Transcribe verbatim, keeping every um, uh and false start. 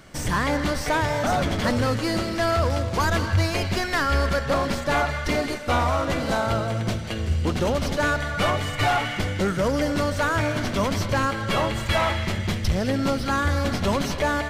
Sign no sign, I know you know what I'm thinking of, but don't stop till you fall in love. Well, don't stop, don't stop, rolling those eyes, don't stop, don't stop, telling those lies, don't stop.